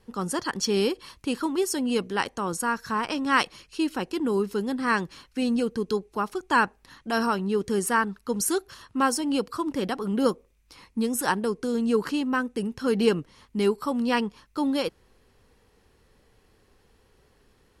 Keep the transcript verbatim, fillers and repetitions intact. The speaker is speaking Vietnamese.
còn rất hạn chế, thì không ít doanh nghiệp lại tỏ ra khá e ngại khi phải kết nối với ngân hàng vì nhiều thủ tục quá phức tạp, đòi hỏi nhiều thời gian, công sức mà doanh nghiệp không thể đáp ứng được. Những dự án đầu tư nhiều khi mang tính thời điểm, nếu không nhanh, công nghệ